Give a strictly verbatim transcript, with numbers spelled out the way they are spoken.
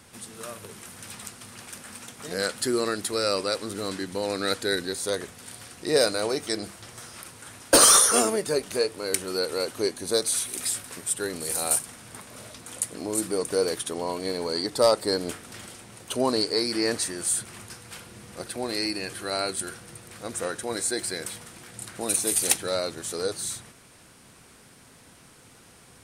Yeah, two hundred twelve. That one's going to be boiling right there in just a second. Yeah, now we can... Let me take tape measure of that right quick, because that's ex extremely high. And we built that extra long anyway. You're talking twenty-eight inches. A twenty-eight inch riser. I'm sorry, twenty-six inch. twenty-six inch riser, so that's